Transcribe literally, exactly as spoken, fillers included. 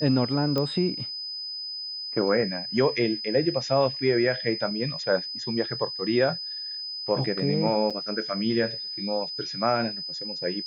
En Orlando, sí. Qué buena. Yo el, el año pasado fui de viaje ahí también, o sea, hice un viaje por Florida porque Ok. tenemos bastante familia, entonces fuimos tres semanas, nos pasamos ahí